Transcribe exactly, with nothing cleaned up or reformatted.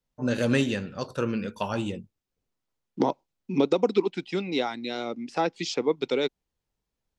نغميا اكتر من ايقاعيا. ما ما ده برضو الاوتو تيون يعني مساعد فيه الشباب بطريقه